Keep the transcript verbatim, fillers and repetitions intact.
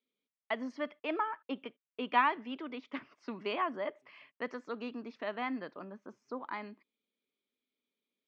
Also, es wird immer, eg egal wie du dich dann zur Wehr setzt, wird es so gegen dich verwendet und es ist so ein